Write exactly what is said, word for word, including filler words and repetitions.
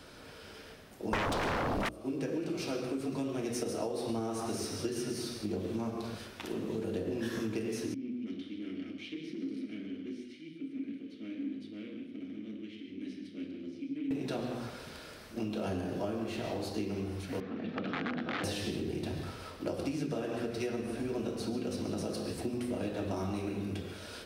Und aufgrund der Ultraschallprüfung konnte man jetzt das Ausmaß des Risses, wie auch immer, oder der Ungänze im Triangel abschätzen. Das ist eine Risstiefe von etwa zwei Komma zwei und von der anderen Richtung gemessen zwei Komma sieben Millimeter und eine räumliche Ausdehnung von etwa dreiunddreißig Millimeter. Und auch diese beiden Kriterien führen dazu, dass man das als Befund weiter wahrnehmen und